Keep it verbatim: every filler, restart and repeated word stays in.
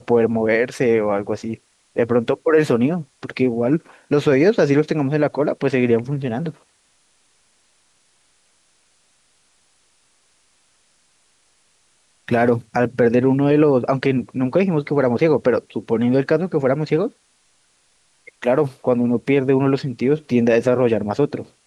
poder moverse o algo así. De pronto por el sonido, porque igual los oídos, así los tengamos en la cola, pues seguirían funcionando. Claro, al perder uno de los, aunque nunca dijimos que fuéramos ciegos, pero suponiendo el caso que fuéramos ciegos, claro, cuando uno pierde uno de los sentidos, tiende a desarrollar más otros.